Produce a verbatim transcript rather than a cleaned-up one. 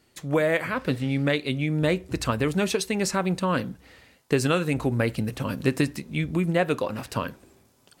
It's where it happens, and you make and you make the time. There is no such thing as having time. There's another thing called making the time. That you, we've never got enough time.